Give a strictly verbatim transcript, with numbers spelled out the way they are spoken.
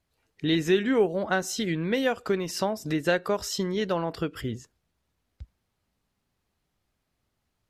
Les élus auront ainsi une meilleure connaissance des accords signés dans l'entreprise.